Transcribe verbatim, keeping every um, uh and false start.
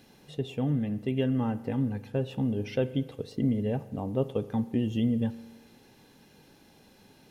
L'association mène également à terme la création de chapitres similaires dans d'autres campus universitaires.